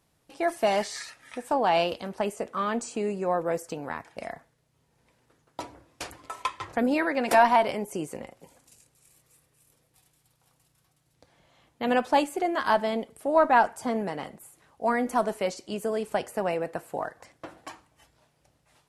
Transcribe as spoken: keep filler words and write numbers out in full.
Take your fish, your fillet, and place it onto your roasting rack there. From here, we're going to go ahead and season it. Now I'm going to place it in the oven for about ten minutes, or until the fish easily flakes away with the fork.